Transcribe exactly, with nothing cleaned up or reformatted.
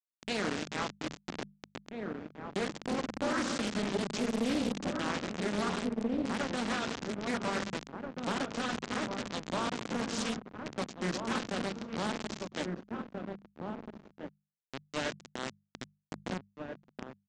Very healthy. Very healthy. Of course, even what you need tonight, if you're not, I don't know how to live our, I don't know, a lot of times, I want a lot of person, there's tons of it, lots of it, there's tons of it, lots of it. But, but,